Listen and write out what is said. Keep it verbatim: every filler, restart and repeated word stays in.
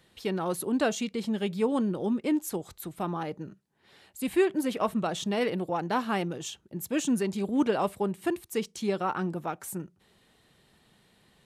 aus unterschiedlichen Regionen, um Inzucht zu vermeiden. Sie fühlten sich offenbar schnell in Ruanda heimisch. Inzwischen sind die Rudel auf rund fünfzig Tiere angewachsen.